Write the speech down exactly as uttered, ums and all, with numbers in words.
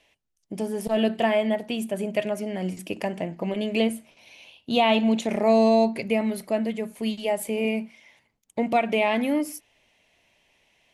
Entonces solo traen artistas internacionales que cantan como en inglés y hay mucho rock. Digamos, cuando yo fui hace un par de años,